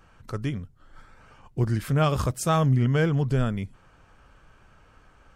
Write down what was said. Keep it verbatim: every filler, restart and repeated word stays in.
כדין. עוד לפני הרחצה מלמל מודה אני.